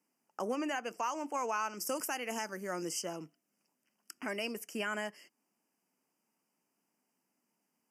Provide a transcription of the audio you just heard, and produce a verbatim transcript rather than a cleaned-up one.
a woman that I've been following for a while, and I'm so excited to have her here on the show. Her name is Kiana.